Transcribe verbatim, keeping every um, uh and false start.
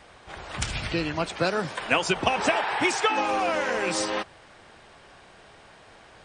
Getting much better. Nelson pops out. He scores!